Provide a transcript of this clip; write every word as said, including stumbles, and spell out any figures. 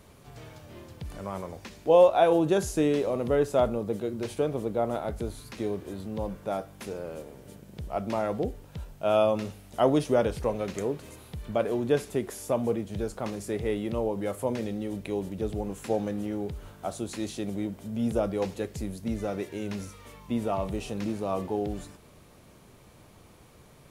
I don't know. Well, I will just say, on a very sad note, the, the strength of the Ghana Actors Guild is not that uh, admirable. Um, I wish we had a stronger guild, but it will just take somebody to just come and say, hey, you know what, we are forming a new guild, we just want to form a new association, we, these are the objectives, these are the aims, these are our vision, these are our goals.